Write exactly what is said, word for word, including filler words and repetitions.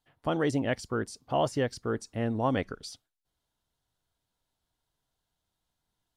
fundraising experts, policy experts, and lawmakers.